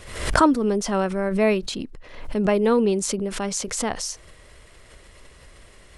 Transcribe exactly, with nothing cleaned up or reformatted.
Compliments, however, are very cheap, and by no means signify success.